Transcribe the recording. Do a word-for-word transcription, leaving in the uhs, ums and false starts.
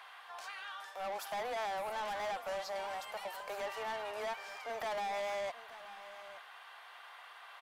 Me gustaría de alguna manera poder ser un espejo, porque yo al final mi vida nunca la he